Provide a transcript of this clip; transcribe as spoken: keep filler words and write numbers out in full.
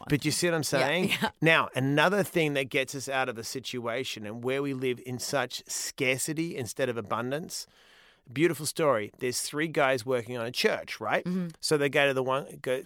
But you see what I'm saying? Yeah, yeah. Now, another thing that gets us out of a situation and where we live in such scarcity instead of abundance, beautiful story. There's three guys working on a church, right? Mm-hmm. So they go to the one, go